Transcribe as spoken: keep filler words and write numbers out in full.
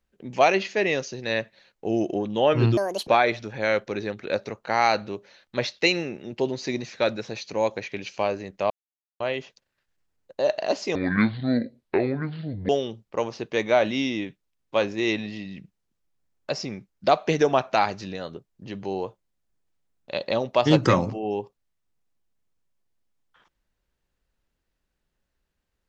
várias diferenças, né? O, o nome Hum. dos pais do Harry, por exemplo, é trocado, mas tem um- todo um significado dessas trocas que eles fazem e tal. Mas é, é assim, O livro é um livro bom. bom pra você pegar ali, fazer ele de. Assim, dá pra perder uma tarde lendo, de boa. É, é um Então, passatempo.